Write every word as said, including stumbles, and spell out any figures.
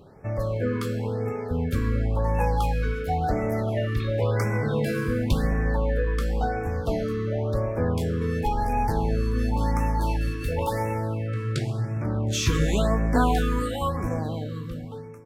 只有到